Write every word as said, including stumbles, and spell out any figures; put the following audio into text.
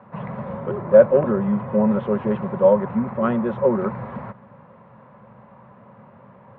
But that odor, you form an association with the dog. If you find this odor,